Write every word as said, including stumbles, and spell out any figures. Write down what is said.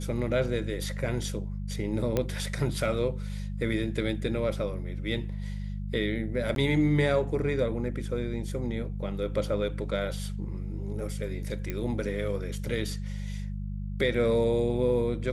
son horas de descanso. Si no te has cansado, evidentemente no vas a dormir bien. Eh, a mí me ha ocurrido algún episodio de insomnio cuando he pasado épocas, mm, no sé, de incertidumbre o de estrés, pero yo